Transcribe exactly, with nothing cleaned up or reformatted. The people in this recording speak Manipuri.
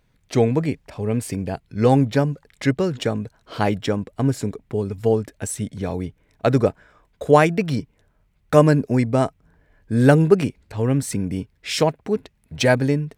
ꯆꯣꯡꯕꯒꯤ ꯊꯧꯔꯝꯁꯤꯡꯗ ꯂꯣꯡ ꯖꯝꯞ, ꯇ꯭ꯔꯤꯄꯜ ꯖꯝꯞ, ꯍꯥꯏ ꯖꯝꯞ, ꯑꯃꯁꯨꯡ ꯄꯣꯜ ꯚꯣꯜꯠ ꯑꯁꯤ ꯌꯥꯎꯏ, ꯑꯗꯨꯒ ꯈ꯭ꯋꯥꯏꯗꯒꯤ ꯀꯃꯟ ꯑꯣꯏꯕ ꯂꯪꯕꯒꯤ ꯊꯧꯔꯝꯁꯤꯡꯗꯤ ꯁꯣꯠ ꯄꯨꯠ, ꯖꯦꯚꯂꯤꯟ,